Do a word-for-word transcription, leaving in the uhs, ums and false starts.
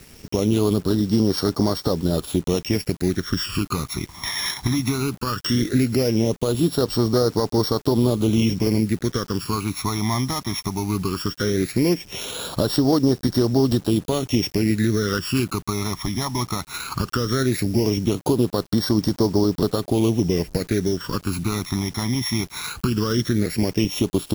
Планировано проведение широкомасштабной акции протеста против фальсификаций. Лидеры партии легальной оппозиции обсуждают вопрос о том, надо ли избранным депутатам сложить свои мандаты, чтобы выборы состоялись вновь. А сегодня в Петербурге три партии «Справедливая Россия», ка пэ эр эф и «Яблоко» отказались в горосберкоме подписывать итоговые протоколы выборов, потребовав от избирательной комиссии предварительно осмотреть все поступки.